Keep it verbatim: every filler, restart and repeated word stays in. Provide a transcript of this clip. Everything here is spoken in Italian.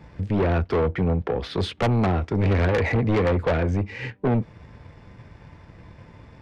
inviato più non posso, spammato direi, direi quasi, un